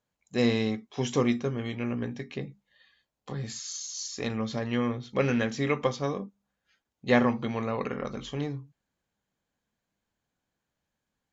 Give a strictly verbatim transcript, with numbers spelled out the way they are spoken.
De, justo ahorita me vino a la mente que, pues, en los años, bueno, en el siglo pasado, ya rompimos la barrera del sonido.